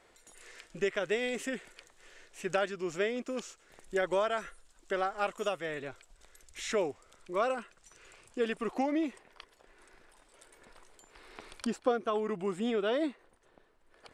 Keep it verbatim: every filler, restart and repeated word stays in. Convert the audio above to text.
Decadência, Cidade dos Ventos e agora pela Arco da Velha. Show! Agora ir ali pro cume, que espantar o urubuzinho daí.